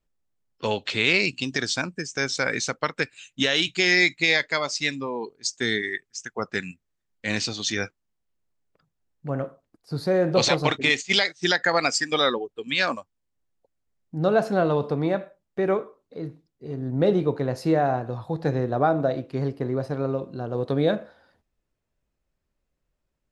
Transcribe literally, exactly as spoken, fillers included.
Ok, qué interesante está esa, esa parte. ¿Y ahí qué, qué acaba haciendo este, este cuate en, en esa sociedad? Bueno, suceden O dos sea, cosas. porque sí la, sí la acaban haciendo la lobotomía o no. No le hacen la lobotomía, pero el, el médico que le hacía los ajustes de la banda y que es el que le iba a hacer la, lo- la lobotomía,